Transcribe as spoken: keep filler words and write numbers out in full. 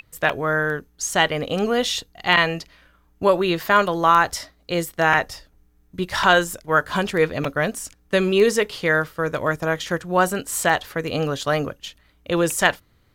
that were set in English. And what we've found a lot is that because we're a country of immigrants, the music here for the Orthodox Church wasn't set for the English language. It was set